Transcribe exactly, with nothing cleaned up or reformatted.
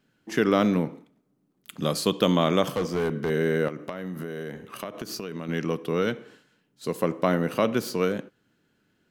שלנו לעשות את המהלך הזה ב-אלפיים ואחת עשרה, אם אני לא טועה, סוף אלפיים ואחת עשרה,